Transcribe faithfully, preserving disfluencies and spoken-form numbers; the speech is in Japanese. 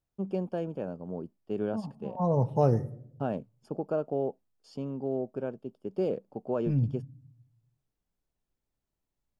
点検隊みたいなのがもう行ってるらしくて、ああ、はい。はい。そこからこう、信号を送られてきてて、ここはうん。行け